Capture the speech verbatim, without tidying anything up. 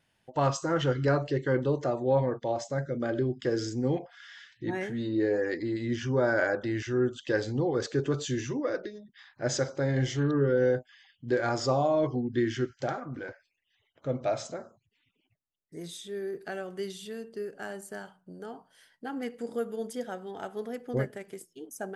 Mon passe-temps, je regarde quelqu'un d'autre avoir un passe-temps comme aller au casino et Ouais. puis euh, il il joue à, à des jeux du casino. Est-ce que toi tu joues à des à certains jeux euh, de hasard ou des jeux de table comme passe-temps? Des jeux, alors des jeux de hasard, non. Non, mais pour rebondir avant, avant de répondre à Oui. ta question, ça